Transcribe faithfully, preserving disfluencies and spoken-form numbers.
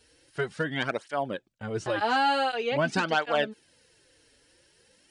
f- figuring out how to film it. I was like, oh yeah. One time I film. went,